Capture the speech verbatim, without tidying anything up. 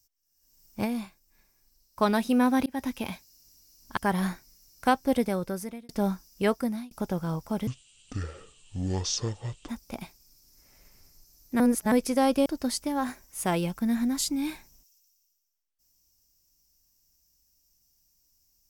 ええ、このひまわり畑。だから、カップルで訪れると良くないことが起こる。って噂がだって。なんせ一大デートとしては最悪な話ね。